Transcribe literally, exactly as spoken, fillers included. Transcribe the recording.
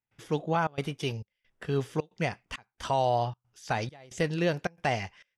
ฟลุกว่าไว้จริงๆคือฟลุกเนี่ยถักทอสายใยเส้นเรื่องตั้งแต่